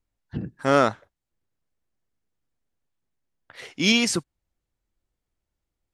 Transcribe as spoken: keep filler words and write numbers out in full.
Ah, isso,